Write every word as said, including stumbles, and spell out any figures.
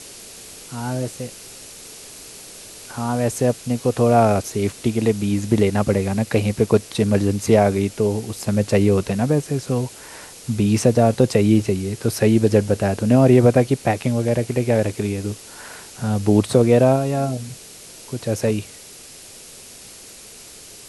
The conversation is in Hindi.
हाँ वैसे हाँ वैसे अपने को थोड़ा सेफ्टी के लिए बीज भी लेना पड़ेगा ना, कहीं पे कुछ इमरजेंसी आ गई तो उस समय चाहिए होते हैं ना पैसे। सो बीस हज़ार तो चाहिए ही चाहिए। तो सही बजट बताया तूने। और ये बता कि पैकिंग वगैरह के लिए क्या रख रही है तू? बूट्स वगैरह या कुछ ऐसा ही?